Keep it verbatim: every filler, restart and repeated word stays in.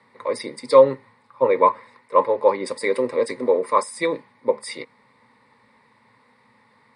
改善之中。康利話，特朗普過去二十四個鐘頭一直都冇發燒，目前